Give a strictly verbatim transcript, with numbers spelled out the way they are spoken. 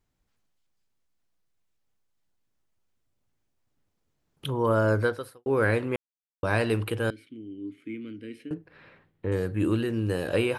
هو ده تصور علمي وعالم كده اسمه فريمان دايسون. آه، بيقول إن أي